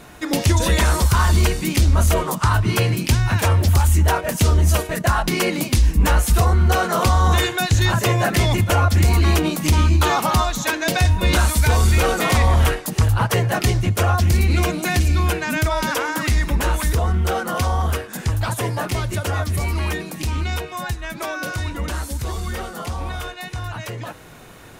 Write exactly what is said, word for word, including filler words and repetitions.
Cercano alibi ma sono abili a camuffarsi da persone insospettabili. Nascondono attentamente i propri limiti. Nascondono attentamente i propri limiti. Nascondono attentamente i propri limiti.